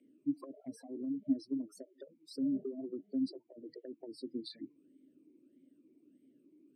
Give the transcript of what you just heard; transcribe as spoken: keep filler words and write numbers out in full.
for asylum has been accepted, saying they are victims of political persecution.